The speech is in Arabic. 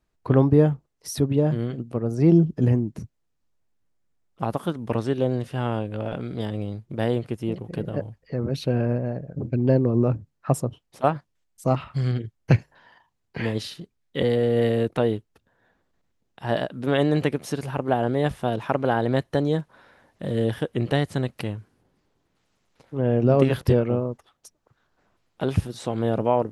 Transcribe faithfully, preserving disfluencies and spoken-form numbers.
كولومبيا، اثيوبيا، مم. البرازيل، الهند. اعتقد البرازيل لان فيها جو- يعني بهايم كتير وكده يا و... يا باشا، فنان والله، حصل. صح. صح. ماشي. إيه طيب. ه- بما ان انت جبت سيرة الحرب العالمية، فالحرب العالمية التانية إيه خ... انتهت سنة كام؟ آه، لا، قول اديك لي اختيارات. اختيارات. ألف وتسعمية وأربعة وأربعين،